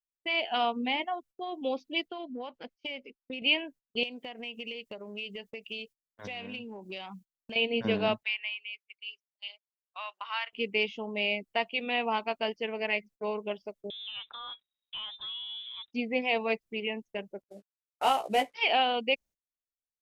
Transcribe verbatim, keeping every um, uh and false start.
से अ, मैं ना उसको मोस्टली तो बहुत अच्छे एक्सपीरियंस गेन करने के लिए करूंगी, जैसे कि हम्म। ट्रैवलिंग हो गया, नई नई जगह हम्म। पे, नई नई सिटीज में और बाहर के देशों में, ताकि मैं वहाँ का कल्चर वगैरह एक्सप्लोर कर सकूं, चीजें हैं वो एक्सपीरियंस कर सकूं। अ, वैसे अ, देख